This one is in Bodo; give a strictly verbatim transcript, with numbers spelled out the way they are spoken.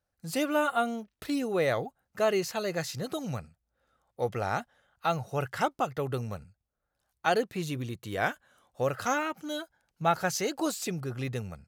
जेब्ला आं फ्रीवेआव गारि सालायगासिनो दंमोन, अब्ला आं हरखाब बाग्दावदोंमोन आरो भिजिबिलिटिआ हरखाबनो माखासे गजसिम गोग्लैदोंमोन।